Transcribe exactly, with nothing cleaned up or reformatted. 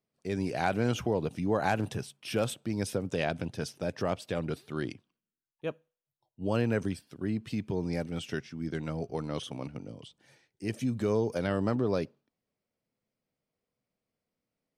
in the Adventist world, if you are Adventist, just being a Seventh-day Adventist, that drops down to three. Yep. One in every three people in the Adventist church you either know or know someone who knows. If you go, and I remember like